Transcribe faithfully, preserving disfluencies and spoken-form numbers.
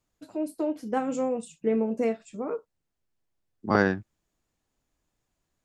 constante d'argent supplémentaire, tu vois. Ouais.